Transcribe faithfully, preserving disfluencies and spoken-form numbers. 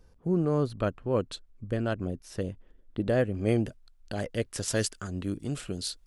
Who knows but what, Bernard might say, did I remain that I exercised undue influence?